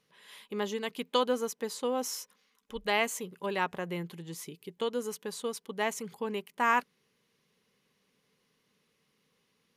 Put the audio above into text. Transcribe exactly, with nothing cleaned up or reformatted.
Imagina que todas as pessoas pudessem olhar para dentro de si, que todas as pessoas pudessem conectar